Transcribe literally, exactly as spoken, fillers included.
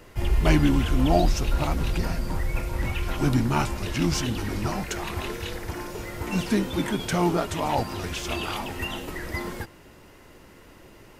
Maybe we can launch the plant again. We'll be mass producing them in no time. You think we could tow that to our place somehow?